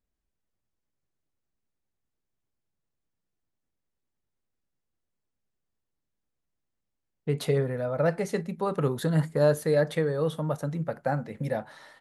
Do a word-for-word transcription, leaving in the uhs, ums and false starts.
Qué chévere, la verdad que ese tipo de producciones que hace H B O son bastante impactantes. Mira.